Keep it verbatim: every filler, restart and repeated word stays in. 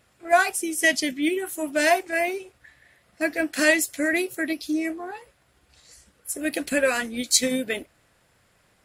Roxy's such a beautiful baby. Who can pose pretty for the camera. So we can put her on YouTube and